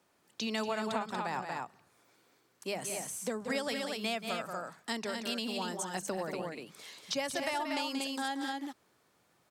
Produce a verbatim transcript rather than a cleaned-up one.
Do you know what I'm talking about? Yes. yes. They're really, really never, never under, under anyone's, anyone's authority. authority. Jezebel, Jezebel means un-